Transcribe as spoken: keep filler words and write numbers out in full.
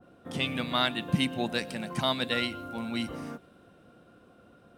kingdom-minded people that can accommodate when we